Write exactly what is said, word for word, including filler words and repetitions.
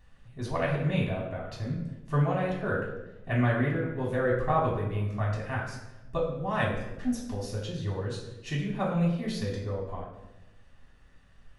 is what I had made out about him from what I had heard, and my reader will very probably be inclined to ask, but why with principles such as yours should you have only hearsay to go upon?